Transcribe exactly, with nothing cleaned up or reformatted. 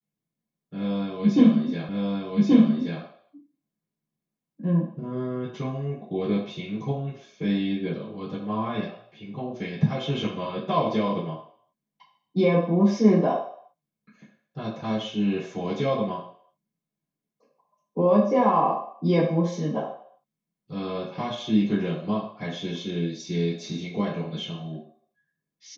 嗯，我想一下，嗯，我想一下，嗯，嗯，中国的凭空飞的，我的妈呀，凭空飞，它是什么道教的吗？也不是的，那它是佛教的吗？佛教也不是的，呃，它是一个人吗？还是是一些奇形怪状的生物？